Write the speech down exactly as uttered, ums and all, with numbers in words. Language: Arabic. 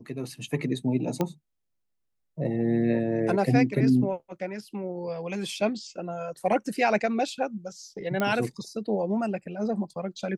وكده، بس مش فاكر اسمه ايه للاسف. آه انا كان فاكر كان اسمه، كان اسمه ولاد الشمس. انا اتفرجت فيه على كام مشهد بس، يعني انا عارف بالظبط. قصته عموما، لكن للاسف ما اتفرجتش عليه